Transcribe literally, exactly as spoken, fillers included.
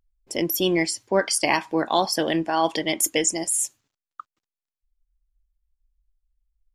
and senior support staff were also involved in its business.